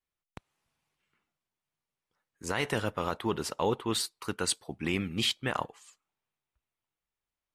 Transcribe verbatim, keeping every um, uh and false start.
Seit der Reparatur des Autos tritt das Problem nicht mehr auf.